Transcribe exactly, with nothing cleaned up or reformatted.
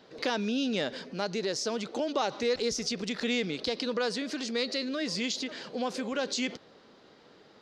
caminha na direção de combater esse tipo de crime, que aqui no Brasil, infelizmente, ele não existe uma figura típica.